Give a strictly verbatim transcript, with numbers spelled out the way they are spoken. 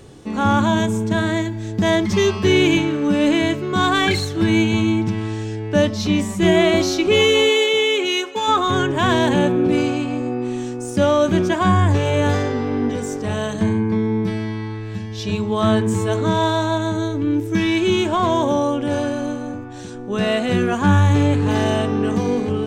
pastime than to be with my sweet, but she says she won't have me, so that I understand. She wants some freeholder where I have no